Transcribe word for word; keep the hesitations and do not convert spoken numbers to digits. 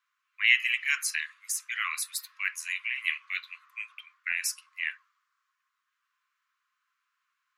Моя делегация не собиралась выступать с заявлением по этому пункту повестки дня.